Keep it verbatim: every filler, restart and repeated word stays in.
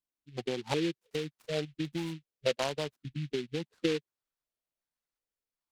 مدل‌های ترک رو دیدیم و بعد از حدود یک سال